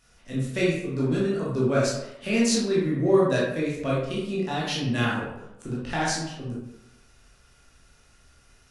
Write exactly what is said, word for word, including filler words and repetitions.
and faith of the women of the West handsomely reward that faith by taking action now for the passage of the